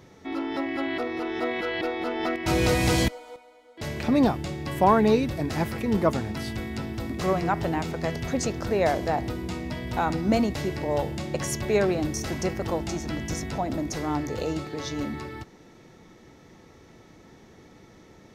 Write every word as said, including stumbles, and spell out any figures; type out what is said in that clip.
Coming up, foreign aid and African governance. Growing up in Africa, it's pretty clear that um, many people experience the difficulties and the disappointments around the aid regime.